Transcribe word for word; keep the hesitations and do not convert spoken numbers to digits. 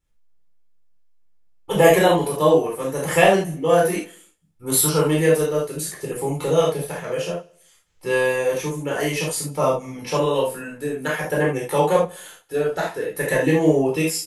ده كده المتطور. فانت تخيل انت دلوقتي بالسوشيال ميديا تقدر تمسك تليفون كده وتفتح يا باشا، تشوف ان اي شخص انت ان شاء الله لو في الد- الناحيه التانيه من الكوكب، تفتح ت- تكلمه تكست